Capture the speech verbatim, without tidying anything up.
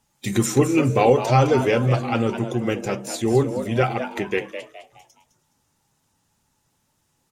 Die gefundenen Bauteile werden nach einer Dokumentation wieder abgedeckt.